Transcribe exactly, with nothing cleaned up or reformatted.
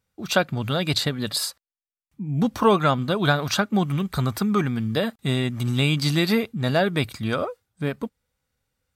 uçak moduna geçebiliriz. Bu programda yani uçak modunun tanıtım bölümünde e, dinleyicileri neler bekliyor ve bu